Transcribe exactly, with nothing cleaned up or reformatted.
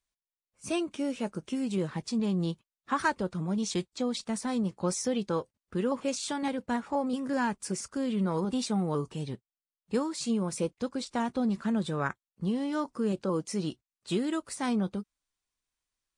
せんきゅうひゃくきゅうじゅうはちねんに母と共に出張した際にこっそりとプロフェッショナルパフォーミングアーツスクールのオーディションを受ける。両親を説得した後に彼女はニューヨークへと移り、じゅうろくさいの時、